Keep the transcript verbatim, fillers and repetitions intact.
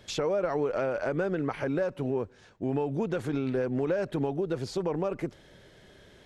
شوارع امام المحلات وموجوده في المولات وموجوده في السوبر ماركت.